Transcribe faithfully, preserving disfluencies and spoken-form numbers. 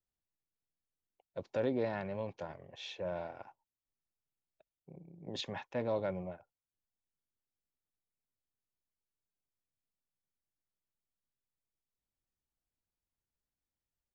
بطريقة يعني ممتعة، مش مش محتاجة وجع دماغ.